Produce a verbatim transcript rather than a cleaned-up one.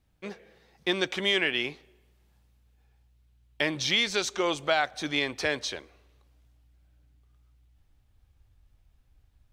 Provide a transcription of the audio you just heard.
in the community, and Jesus goes back to the intention.